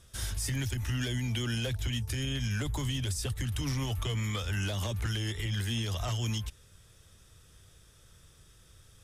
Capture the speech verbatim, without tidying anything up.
S'il ne fait plus la une de l'actualité, le Covid circule toujours, comme l'a rappelé Elvire Aronic.